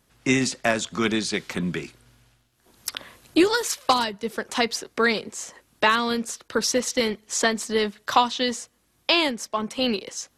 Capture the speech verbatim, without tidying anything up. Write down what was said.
is as good as it can be. You list five different types of brains: balanced, persistent, sensitive, cautious, and spontaneous.